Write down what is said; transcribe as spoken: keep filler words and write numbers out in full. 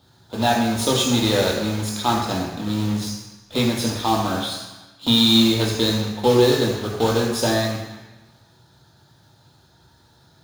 And that means social media, it means content, it means payments and commerce. He has been quoted and recorded saying,